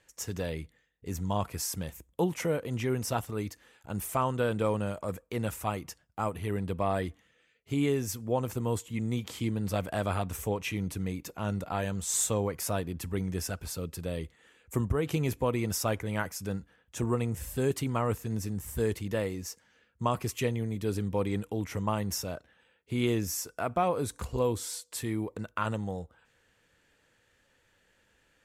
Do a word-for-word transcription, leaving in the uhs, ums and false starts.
today is Marcus Smith, ultra-endurance athlete and founder and owner of Inner Fight out here in Dubai. He is one of the most unique humans I've ever had the fortune to meet, and I am so excited to bring this episode today. From breaking his body in a cycling accident to running thirty marathons in thirty days, Marcus genuinely does embody an ultra mindset. He is about as close to an animal